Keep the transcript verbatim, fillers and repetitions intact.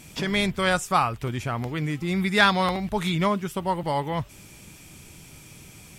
cemento e asfalto, diciamo, quindi ti invidiamo un pochino, giusto poco poco.